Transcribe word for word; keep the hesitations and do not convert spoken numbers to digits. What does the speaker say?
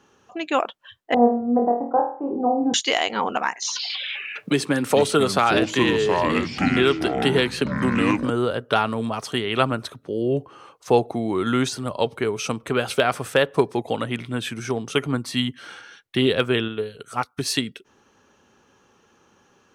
offentliggjort, øh, men der kan godt ske nogle justeringer undervejs. Hvis man forestiller sig, at det, netop det, det her eksempel, du nævnte med, at der er nogle materialer, man skal bruge for at kunne løse den her opgave, som kan være svært at få fat på, på grund af hele den her situation, så kan man sige, det er vel ret beset